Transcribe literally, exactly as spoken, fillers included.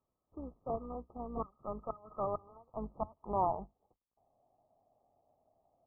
He suddenly came up and fell forward and said no.